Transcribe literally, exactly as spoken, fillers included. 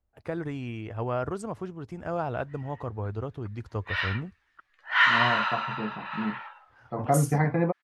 كالوري، هو الرز ما فيهوش بروتين قوي على قد ما هو كربوهيدرات ويديك طاقه، فاهمني؟ اه صح كده، صح ماشي. طب كمل، بس في حاجة تانية بقى؟